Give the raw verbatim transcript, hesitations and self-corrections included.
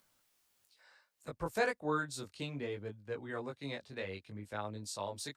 The prophetic words of King David that we are looking at today can be found in Psalm